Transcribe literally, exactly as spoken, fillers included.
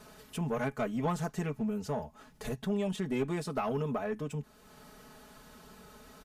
좀 뭐랄까 이번 사태를 보면서 대통령실 내부에서 나오는 말도 좀